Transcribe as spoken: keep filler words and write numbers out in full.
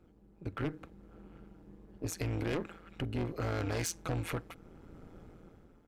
The grip is engraved to give a nice comfort.